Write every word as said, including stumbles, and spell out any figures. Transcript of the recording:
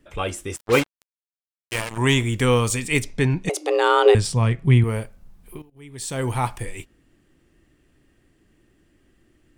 place this week. Yeah, it really does. It, it's been it's bananas. It's like we were we were so happy.